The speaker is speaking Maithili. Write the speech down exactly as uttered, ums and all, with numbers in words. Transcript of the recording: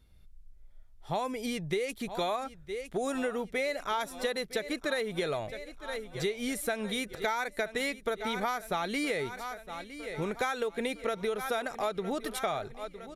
हम ई देखि कऽ पूर्णरूपेण आश्चर्यचकित रहि गेलहुँ जे ई संगीतकार कतेक प्रतिभाशाली अछि। हुनका लोकनिक प्रदर्शन अद्भुत छल।